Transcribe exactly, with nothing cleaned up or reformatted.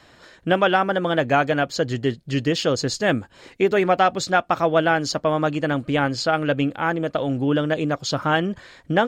na malaman ng mga nagaganap sa judi- judicial system. Ito ay matapos na pakawalan sa pamamagitan ng piyansa ang labing anim na taong gulang na inakusahan ng